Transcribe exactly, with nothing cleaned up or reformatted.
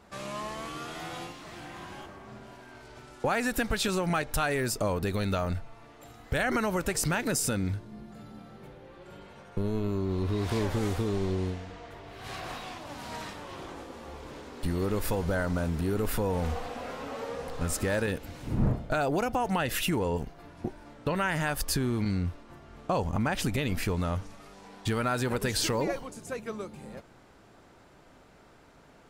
Why is the temperatures of my tires? Oh, they're going down. Bearman overtakes Magnussen. Ooh, hoo, hoo, hoo, hoo. Beautiful, Bearman. Beautiful. Let's get it. Uh, what about my fuel? Don't I have to... Oh, I'm actually getting fuel now. Giovinazzi overtakes Stroll. Be able to take a look here.